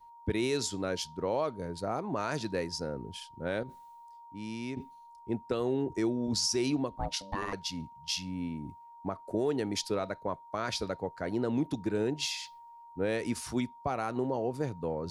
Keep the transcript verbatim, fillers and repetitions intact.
preso nas drogas há mais de dez anos, né? E então eu usei uma quantidade de maconha misturada com a pasta da cocaína muito grande, né? E fui parar numa overdose.